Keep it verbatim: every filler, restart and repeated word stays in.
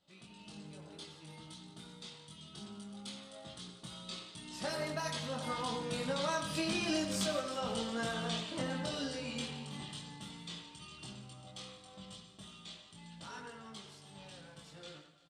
Turning back to home, you know I'm feeling so alone, I can't believe I'm in on the stair, I turn